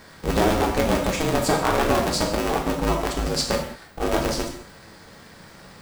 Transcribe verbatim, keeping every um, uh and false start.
udělali nějaké letošní roce a nebo by se to mělo aplikovat až na zisky.